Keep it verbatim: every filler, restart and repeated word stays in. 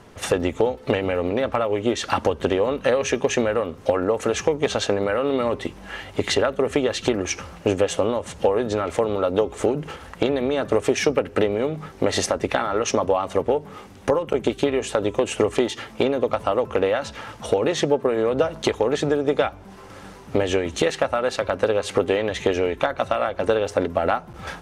Αυθεντικό με ημερομηνία παραγωγής από τριών έως είκοσι ημερών. Ολόφρεσκο και σας ενημερώνουμε ότι η ξηρά τροφή για σκύλους Svestonov Original Formula Dog Food είναι μια τροφή super premium με συστατικά αναλώσιμα από άνθρωπο. Πρώτο και κύριο συστατικό της τροφής είναι το καθαρό κρέας, χωρίς υποπροϊόντα και χωρίς συντηρητικά. Με ζωικές καθαρές ακατέργαστες πρωτεΐνες και ζωικά καθαρά ακατέργαστα λιπαρά,